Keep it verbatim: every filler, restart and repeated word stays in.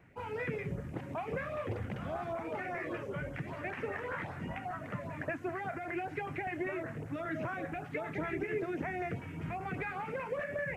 Police! Oh no! Oh, it's a wrap! It's a wrap, baby. Let's go, K B. Flurry's height. Let's go, K B. Trying to get into his head. Oh my God! Oh no! Wait a minute!